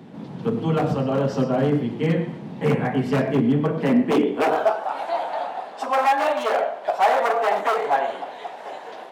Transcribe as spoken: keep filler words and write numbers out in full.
Betullah saudara-saudari fikir, eh Rais Yatim ini berkempen. Sebenarnya iya, saya berkempen hari ini.